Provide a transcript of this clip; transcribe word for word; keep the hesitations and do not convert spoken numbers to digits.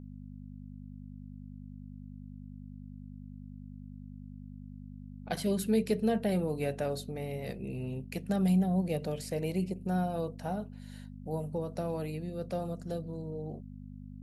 अच्छा, उसमें कितना टाइम हो गया था? उसमें हम्म, कितना महीना हो गया था और सैलरी कितना था? वो हमको बताओ, और ये भी बताओ मतलब वो